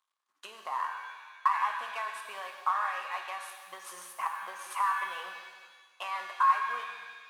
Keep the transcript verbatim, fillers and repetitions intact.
do that. I, I think I would just be like, all right, I guess this is this is happening, and I would